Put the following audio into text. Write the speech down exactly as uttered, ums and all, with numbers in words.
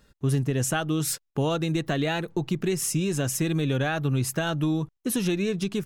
Os interessados podem detalhar o que precisa ser melhorado no Estado e sugerir de que